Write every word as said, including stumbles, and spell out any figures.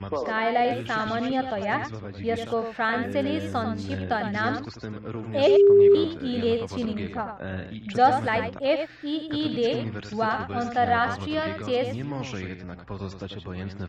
कायलाई सामान्यतया यसको फ्रान्सेली संक्षिप्त नाम एफईई ले चिनिन्छ, जसलाई एफईई डे वा अन्तर्राष्ट्रिय चेस